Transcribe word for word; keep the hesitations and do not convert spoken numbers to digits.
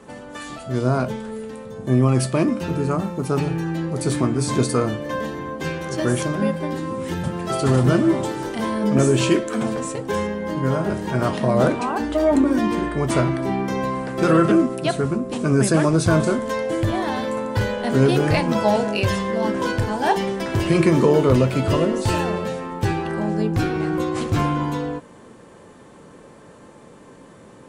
Look at that. And you want to explain what these are? What's other? What's this one? This is just a decoration. Just a ribbon. Just a ribbon. And another ship. Another ship. Look at that. And a heart. And a heart. Oh, man. What's that? Is that a ribbon? Yep. This ribbon. Pink and the ribbon. Same on this hand too? Yeah. And ribbon. Pink and gold is lucky color. Pink and gold are lucky colors? So, golden ribbon.